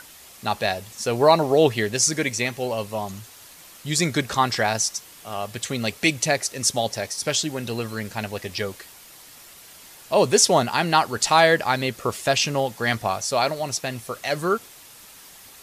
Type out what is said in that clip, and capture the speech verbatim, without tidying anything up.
Not bad. So we're on a roll here. This is a good example of um, using good contrast uh, between like big text and small text, especially when delivering kind of like a joke. Oh, this one, I'm not retired. I'm a professional grandpa. So I don't want to spend forever